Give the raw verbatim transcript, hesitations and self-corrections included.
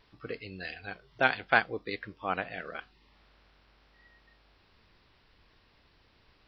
and put it in there. That, that in fact would be a compiler error.